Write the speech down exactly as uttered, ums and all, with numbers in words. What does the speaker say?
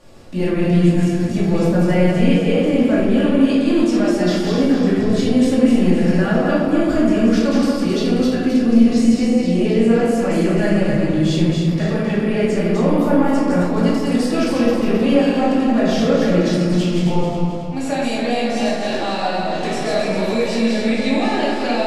Первый бизнес. Его основная идея – это информирование и мотивация школьников для получения современных навыков, необходимых, чтобы успешно поступить в университет и реализовать свои задания в будущем. Такое мероприятие в новом формате проходит в Тверской школе впервые, охватывает большое количество учеников. Мы сами являемся, так скажем, в регионах.